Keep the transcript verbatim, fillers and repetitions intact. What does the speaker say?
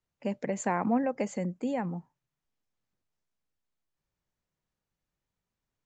que expresábamos lo que sentíamos.